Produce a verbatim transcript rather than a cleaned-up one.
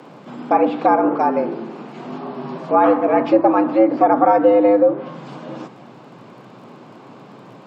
పరిష్కారం కాలేదు. వారికి రక్షిత మంచినీటి సరఫరా చేయలేదు.